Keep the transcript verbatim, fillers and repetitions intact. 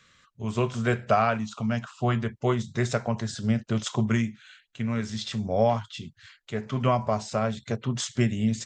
os outros detalhes, como é que foi depois desse acontecimento, eu descobri que não existe morte, que é tudo uma passagem, que é tudo experiência.